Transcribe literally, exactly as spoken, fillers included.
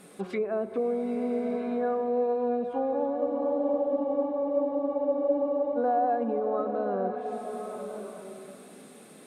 فئة ينصرون الله وما